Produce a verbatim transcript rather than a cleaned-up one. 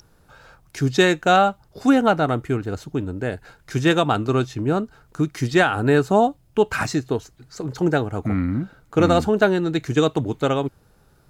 규제가 후행하다라는 표현을 제가 쓰고 있는데 규제가 만들어지면 그 규제 안에서 또 다시 또 성장을 하고 음. 그러다가 음. 성장했는데 규제가 또 못 따라가면